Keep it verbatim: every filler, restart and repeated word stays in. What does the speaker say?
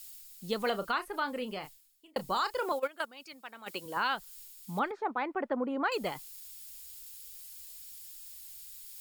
எவ்வளவு காசு வாங்குறீங்க? இந்த பாத்ரூமை ஒழுங்கா மெயின்டைன் பண்ண மாட்டீங்களா? மனுஷன் பயன்படுத்த முடியுமா இத?